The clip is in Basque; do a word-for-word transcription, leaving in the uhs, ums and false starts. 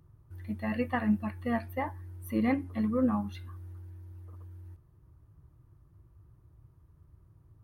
Eta herritarren parte-hartzea ziren helburu nagusia.